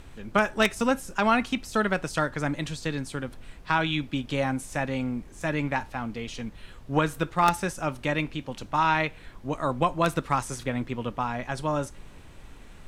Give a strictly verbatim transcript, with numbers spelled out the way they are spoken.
But like, so let's, I want to keep sort of at the start because I'm interested in sort of how you began setting, setting that foundation. Was the process of getting people to buy, or what was the process of getting people to buy, as well as